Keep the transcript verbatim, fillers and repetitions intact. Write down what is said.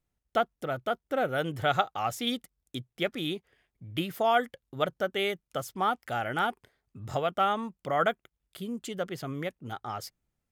तत्र तत्र रन्ध्रः आसीत् इत्यपि डीफाल्ट् वर्तते तस्मात् कारणात् भवतां प्रोडक्ट् किञ्चिदपि सम्यक् न आसीत्